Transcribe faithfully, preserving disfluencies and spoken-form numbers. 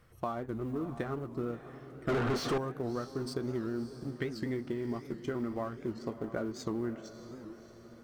five, and I'm really down with the kind of historical reference in here, and basing a game off of Joan of Arc and stuff like that is so interesting.